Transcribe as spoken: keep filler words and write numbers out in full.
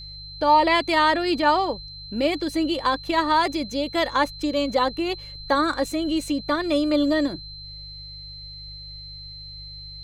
तौले त्यार होई जाओ! में तुसें गी आखेआ हा जे जेकर अस चिरें जाग्गे तां असें गी सीटां नेईं मिलङन।